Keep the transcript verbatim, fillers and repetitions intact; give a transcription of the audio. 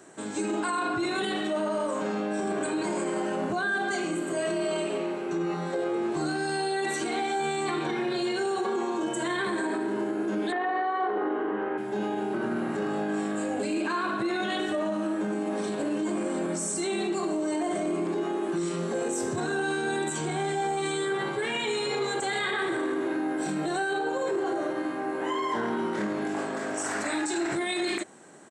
You are beautiful, no matter what they say. Words can bring you down. We are beautiful in every single way. These words can bring you down. No, so don't you bring me down.